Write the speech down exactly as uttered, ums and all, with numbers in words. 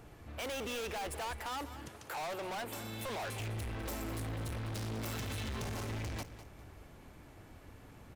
N A D A guides dot com, car of the month for March.